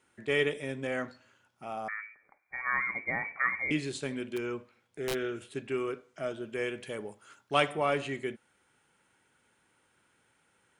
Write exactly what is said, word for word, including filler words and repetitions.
data in there. Uh, the easiest thing to do is to do it as a data table. Likewise, you could